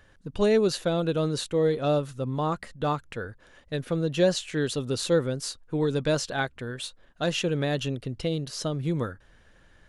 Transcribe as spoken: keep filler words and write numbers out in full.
The play was founded on the story of the Mock Doctor, and from the gestures of the servants, who were the best actors, I should imagine contained some humor.